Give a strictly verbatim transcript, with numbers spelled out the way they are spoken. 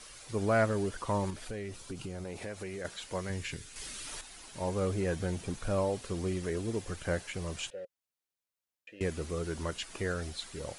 The latter, with calm faith, began a heavy explanation. Although he had been compelled to leave a little protection of stone, he had devoted much care and skill.